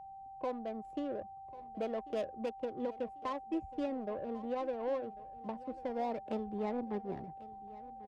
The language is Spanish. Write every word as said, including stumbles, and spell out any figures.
convencido de lo que, de que lo que estás diciendo el día de hoy va a suceder el día de mañana.